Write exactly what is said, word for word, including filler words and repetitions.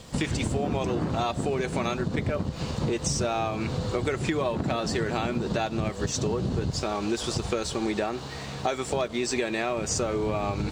fifty-four model uh, Ford F one hundred pickup. It's um, I've got a few old cars here at home that Dad and I have restored, but um, this was the first one we done over five years ago now. So um,